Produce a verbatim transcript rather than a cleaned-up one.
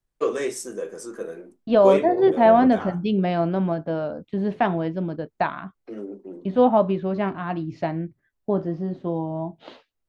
有类似的，可是可能有，规模没有那但是台湾的肯么大。定没有那么的，就是范围这么的大。嗯嗯你说好比说像阿里山，或者是说